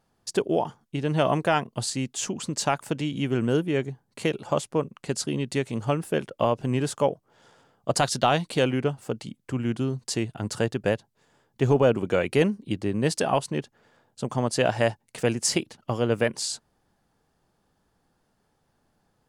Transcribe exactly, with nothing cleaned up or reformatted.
sidste ord i den her omgang og sige tusind tak, fordi I vil medvirke. Kjeld Hosbund, Katrine Dirking-Holmfeldt og Pernille Skov. Og tak til dig, kære lytter, fordi du lyttede til Entré Debat. Det håber jeg, du vil gøre igen i det næste afsnit, som kommer til at have kvalitet og relevans.